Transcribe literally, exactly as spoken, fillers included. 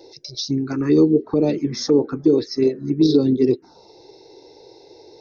Mfite inshingano yo gukora ibishoboka byose ntibizongere kubaho.